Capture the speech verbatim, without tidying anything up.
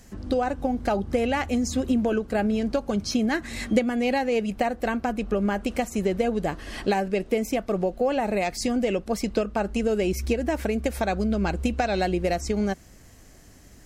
Actuar con cautela en su involucramiento con China de manera de evitar trampas diplomáticas y de deuda. La advertencia provocó la reacción del opositor partido de izquierda Frente Farabundo Martí para la Liberación Nacional.